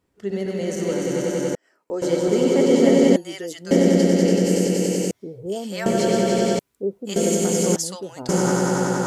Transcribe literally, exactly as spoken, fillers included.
Primeiro mês do ano. Hoje é trinta de janeiro de dois mil e vinte e três. E realmente esse mês passou muito rápido.